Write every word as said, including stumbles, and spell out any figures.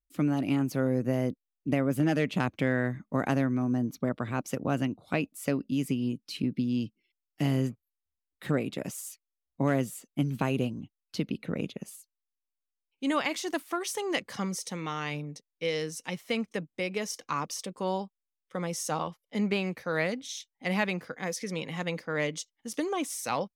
from that answer that there was another chapter or other moments where perhaps it wasn't quite so easy to be as courageous or as inviting to be courageous? You know, actually, the first thing that comes to mind is I think the biggest obstacle for myself in being courage and having, excuse me, and having courage has been myself.